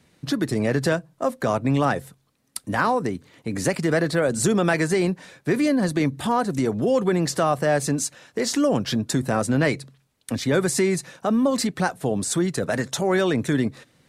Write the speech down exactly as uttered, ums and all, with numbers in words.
contributing editor of Gardening Life. Now the executive editor at Zuma magazine, Vivienne has been part of the award-winning staff there since its launch in two thousand eight. And she oversees a multi-platform suite of editorial, including